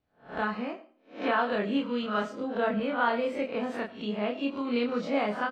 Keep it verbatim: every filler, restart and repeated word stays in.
है। क्या गढ़ी हुई वस्तु गढ़ने वाले से कह सकती है कि तूने मुझे ऐसा